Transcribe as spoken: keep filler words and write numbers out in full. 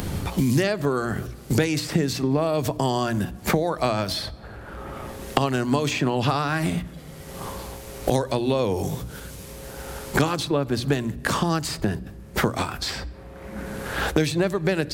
never based his love on, for us, on an emotional high or a low. God's love has been constant for us. There's never been a